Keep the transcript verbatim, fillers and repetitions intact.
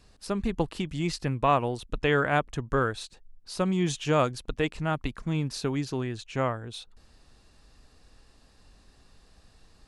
Some people keep yeast in bottles, but they are apt to burst. Some use jugs, but they cannot be cleaned so easily as jars.